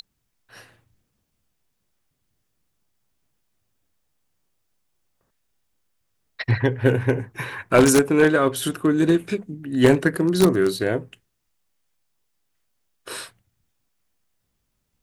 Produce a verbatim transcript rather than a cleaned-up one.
Abi zaten öyle absürt golleri hep yen takım biz oluyoruz ya.